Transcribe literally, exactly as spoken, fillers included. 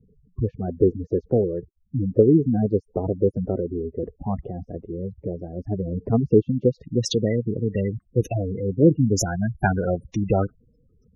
push my businesses forward. And the reason I just thought of this and thought it would be a good podcast idea is because I was having a conversation just yesterday, the other day, with a, a board game designer, founder of The Dark